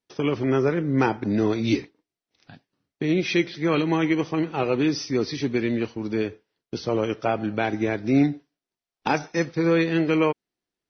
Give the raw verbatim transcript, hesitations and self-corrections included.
اختلاف نظر مبناییه. به این شکل که حالا ما اگه بخوایم عقبه سیاسیشو بریم یه خورده به سالهای قبل برگردیم، از ابتدای انقلاب